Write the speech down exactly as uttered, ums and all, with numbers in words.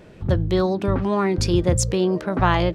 The builder warranty that's being provided